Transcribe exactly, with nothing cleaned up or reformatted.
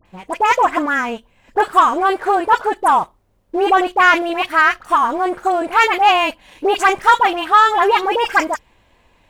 จะแก้ตัวทำไมคือขอเงินคืนก็คือจบมีบริการมีไหมคะขอเงินคืนแค่นั้นเองมีฉันเข้าไปในห้องแล้วยังไม่ได้ทัน